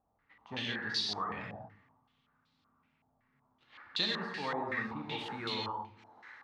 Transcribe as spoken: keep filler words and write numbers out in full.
Gender dysphoria. Gender dysphoria is when people feel